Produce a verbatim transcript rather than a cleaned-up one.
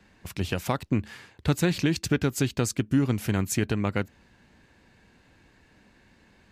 Fakten. Tatsächlich twittert sich das gebührenfinanzierte Magazin